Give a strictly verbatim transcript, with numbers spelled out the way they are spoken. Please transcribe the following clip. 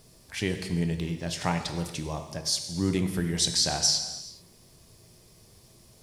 Create a community that's trying to lift you up, that's rooting for your success.